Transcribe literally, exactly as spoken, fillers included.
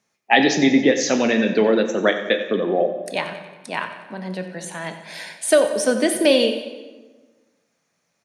I just need to get someone in the door that's the right fit for the role. Yeah. Yeah. one hundred percent. So, so this may